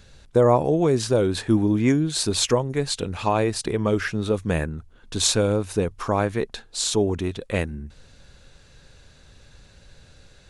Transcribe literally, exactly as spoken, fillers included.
There are always those who will use the strongest and highest emotions of men to serve their private, sordid end.